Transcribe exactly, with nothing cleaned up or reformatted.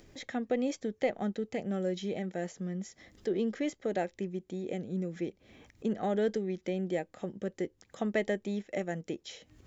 companies to tap onto technology advancements to increase productivity and innovate in order to retain their competi competitive advantage.